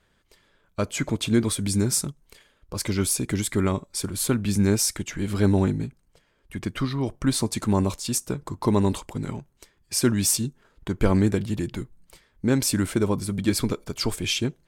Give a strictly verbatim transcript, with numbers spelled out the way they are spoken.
As-tu continué dans ce business ? Parce que je sais que jusque-là, c'est le seul business que tu aies vraiment aimé. Tu t'es toujours plus senti comme un artiste que comme un entrepreneur. Et celui-ci te permet d'allier les deux. Même si le fait d'avoir des obligations t'a toujours fait chier,